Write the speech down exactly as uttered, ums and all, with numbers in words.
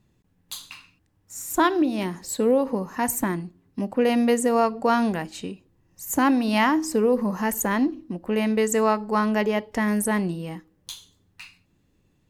Samia Suluhu Hassan mukulembeze wa ggwanga ki? Samia Suluhu Hassan mukulembeze wa ggwanga lya Tanzania.